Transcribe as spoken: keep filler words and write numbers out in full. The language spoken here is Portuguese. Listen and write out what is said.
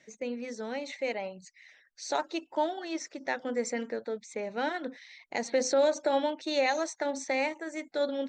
Eles têm visões diferentes. Só que com isso que está acontecendo, que eu estou observando, as pessoas tomam que elas estão certas e todo mundo